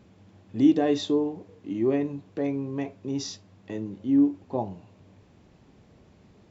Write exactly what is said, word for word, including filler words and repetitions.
Lee Dai Soh Yuen Peng McNeice and Eu Kong